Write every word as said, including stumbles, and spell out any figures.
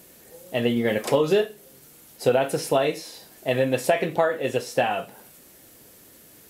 and then you're going to close it. So that's a slice. And then the second part is a stab.